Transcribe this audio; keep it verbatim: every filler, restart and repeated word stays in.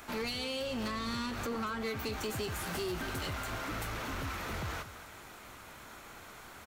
Gray na two hundred fifty-six gig.